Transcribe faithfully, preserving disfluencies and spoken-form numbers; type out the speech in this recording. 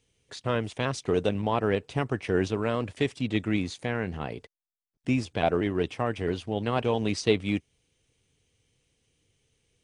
times faster than moderate temperatures around fifty degrees Fahrenheit. These battery rechargers will not only save you